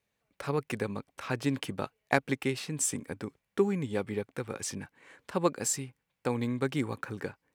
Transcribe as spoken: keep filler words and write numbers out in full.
ꯊꯕꯛꯀꯤꯗꯃꯛ ꯊꯥꯖꯤꯟꯈꯤꯕ ꯑꯦꯄ꯭ꯂꯤꯀꯦꯁꯟꯁꯤꯡ ꯑꯗꯨ ꯇꯣꯏꯅ ꯌꯥꯕꯤꯔꯛꯇꯕ ꯑꯁꯤꯅ ꯊꯕꯛ ꯑꯁꯤ ꯇꯧꯅꯤꯡꯕꯒꯤ ꯋꯥꯈꯜꯒ